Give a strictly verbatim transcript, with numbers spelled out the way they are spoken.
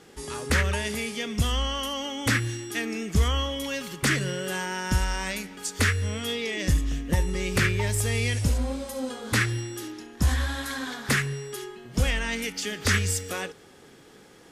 I wanna hear you moan and groan with delight. Oh yeah, let me hear you saying ooh, ah, when I hit your G-spot.